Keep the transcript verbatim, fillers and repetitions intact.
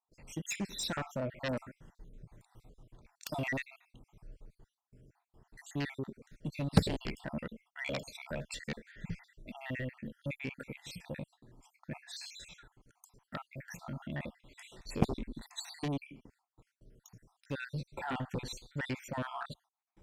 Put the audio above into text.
She treats something her. And you, you can see how it reacts to that too. And maybe it creates the next something like so you see the compass ready for